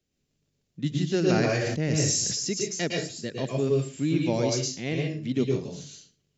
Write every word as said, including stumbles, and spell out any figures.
Digital Life tests six apps that offer free voice and video calls.